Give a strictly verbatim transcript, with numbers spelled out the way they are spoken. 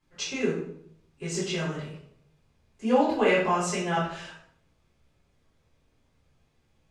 Two is agility. The old way of bossing up